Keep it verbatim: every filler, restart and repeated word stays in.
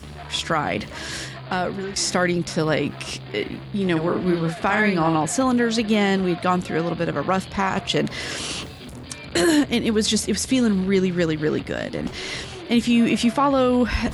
stride. Uh, really starting to like, you know, we're, we were firing on all cylinders again. We'd gone through a little bit of a rough patch, and and it was just, it was feeling really, really, really good. And and if you if you follow